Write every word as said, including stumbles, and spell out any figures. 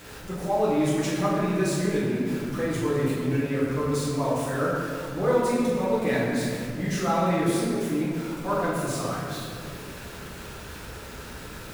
The qualities which accompany this unity, praiseworthy community of purpose and welfare, loyalty to public ends, mutuality of sympathy, are emphasized.